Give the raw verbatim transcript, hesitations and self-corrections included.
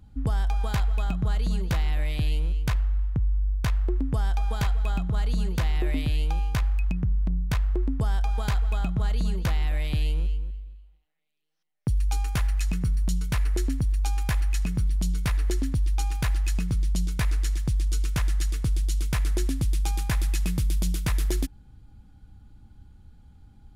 What, what, what, what are you wearing? What, what, what, what are you wearing? What, what, what, what are you wearing?